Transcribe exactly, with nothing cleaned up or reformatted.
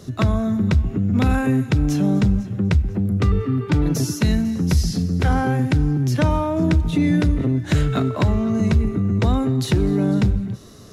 on my tongue. And since I told you I only want to run,